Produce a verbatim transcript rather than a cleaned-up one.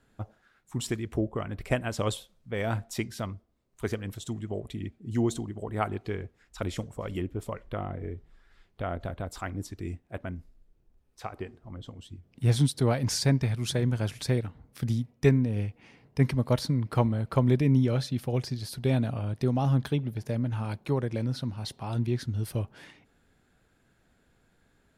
fuldstændig epokegørende. Det kan altså også være ting som for eksempel inden for studiet, hvor de, jurastudiet, hvor de har lidt uh, tradition for at hjælpe folk, der, uh, der, der, der er trængende til det, at man tager den, om man så må sige. Jeg synes, det var interessant, det her du sagde med resultater, fordi den, øh, den kan man godt sådan komme, komme lidt ind i også i forhold til de studerende, og det er jo meget håndgribeligt, hvis det er, man har gjort et eller andet, som har sparet en virksomhed for